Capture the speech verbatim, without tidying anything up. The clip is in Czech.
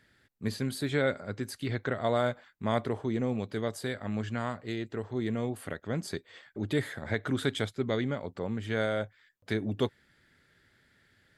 Myslím si, že etický hacker ale má trochu jinou motivaci a možná i trochu jinou frekvenci. U těch hackerů se často bavíme o tom, že ty útoky